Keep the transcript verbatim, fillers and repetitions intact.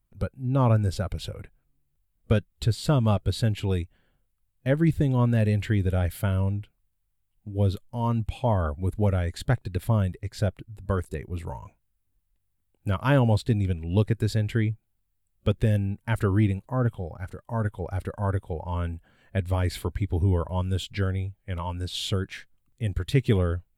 but not on this episode. But to sum up, essentially, everything on that entry that I found was on par with what I expected to find, except the birth date was wrong. Now, I almost didn't even look at this entry, but then after reading article after article after article on advice for people who are on this journey and on this search, in particular,